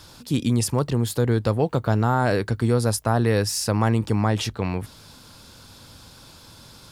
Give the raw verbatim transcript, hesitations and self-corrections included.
и не смотрим историю того, как она, как ее застали с маленьким мальчиком.